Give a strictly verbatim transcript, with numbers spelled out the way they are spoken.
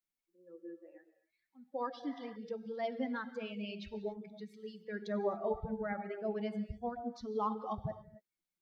We know they're there. Unfortunately, we don't live in that day and age where one can just leave their door open wherever they go. It is important to lock up